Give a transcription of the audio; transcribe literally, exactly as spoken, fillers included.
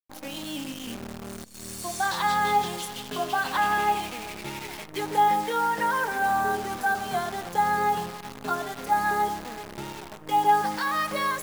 Breathe. For my eyes, for my eyes, you can do no wrong. You got me all the time, all the time. They don't understand.